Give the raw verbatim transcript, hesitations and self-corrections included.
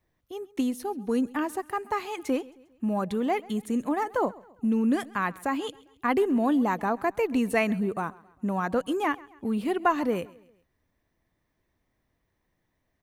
ᱤᱧ ᱛᱤᱥᱦᱚᱸ ᱵᱟᱹᱧ ᱟᱸᱥ ᱟᱠᱟᱱ ᱛᱟᱦᱮᱸᱜ ᱡᱮ ᱢᱚᱰᱩᱞᱟᱨ ᱤᱥᱤᱱ ᱚᱲᱟᱜ ᱫᱚ ᱱᱩᱱᱟᱹᱜ ᱟᱸᱴ ᱥᱟᱹᱦᱤᱡ ᱟᱹᱰᱤ ᱢᱚᱱ ᱞᱟᱜᱟᱣ ᱠᱟᱛᱮ ᱰᱤᱡᱟᱭᱤᱱ ᱦᱩᱭᱩᱜᱼᱟ ᱾ ᱱᱚᱶᱟ ᱫᱚ ᱤᱧᱟᱹᱜ ᱩᱭᱦᱟᱹᱨ ᱵᱟᱦᱨᱮ ᱾